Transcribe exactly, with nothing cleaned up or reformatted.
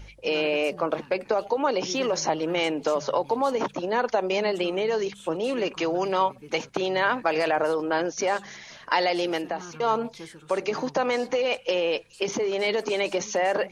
eh, con respecto a cómo elegir los alimentos o cómo destinar también el dinero disponible que uno destina, valga la redundancia, a la alimentación, porque justamente eh, ese dinero tiene que ser